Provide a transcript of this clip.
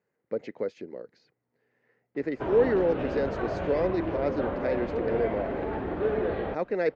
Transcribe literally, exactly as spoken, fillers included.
Bunch of question marks. If a four-year-old presents with strongly positive titers to M M R, how can I